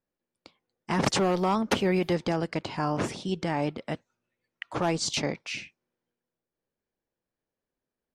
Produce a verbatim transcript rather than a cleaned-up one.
After a long period of delicate health, he died at Christchurch.